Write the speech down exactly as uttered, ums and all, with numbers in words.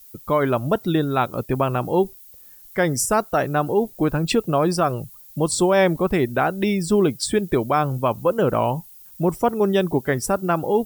được coi là mất liên lạc ở tiểu bang Nam Úc. Cảnh sát tại Nam Úc cuối tháng trước nói rằng một số em có thể đã đi du lịch xuyên tiểu bang và vẫn ở đó. Một phát ngôn nhân của cảnh sát Nam Úc